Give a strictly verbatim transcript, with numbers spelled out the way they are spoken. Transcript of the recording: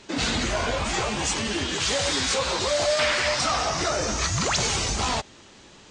The undisputed champions of the world, Top Gun.